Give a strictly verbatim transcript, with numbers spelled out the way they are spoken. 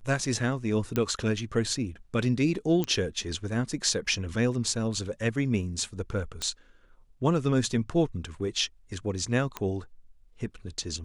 That is how the Orthodox clergy proceed, but indeed all churches without exception avail themselves of every means for the purpose, one of the most important of which is what is now called hypnotism.